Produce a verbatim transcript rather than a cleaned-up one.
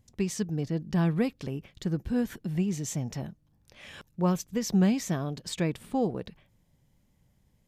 be submitted directly to the Perth Visa Centre. Whilst this may sound straightforward,